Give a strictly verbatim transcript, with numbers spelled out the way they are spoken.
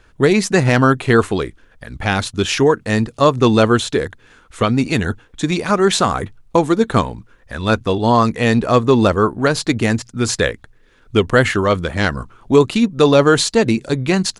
Raise the hammer carefully and pass the short end of the lever stick from the inner to the outer side over the comb and let the long end of the lever rest against the stake. The pressure of the hammer will keep the lever steady against